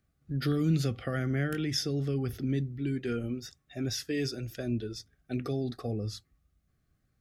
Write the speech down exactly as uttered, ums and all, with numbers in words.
Drones are primarily silver with mid-blue domes, hemispheres and fenders, and gold collars.